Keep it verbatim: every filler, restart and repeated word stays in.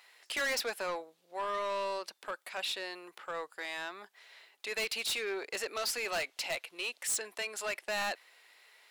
Curious with a world percussion program, do they teach you, is it mostly like techniques and things like that?